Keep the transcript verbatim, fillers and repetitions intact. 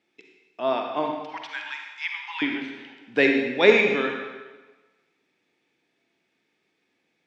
uh, unfortunately, even believers, they waver